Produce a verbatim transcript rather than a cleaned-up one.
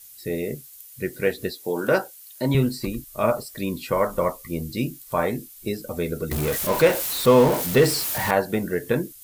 say refresh this folder, and you will see a screenshot.png file is available here. Okay, so this has been written